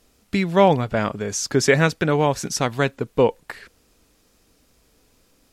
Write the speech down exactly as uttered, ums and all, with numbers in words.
be wrong about this, because it has been a while since I've read the book.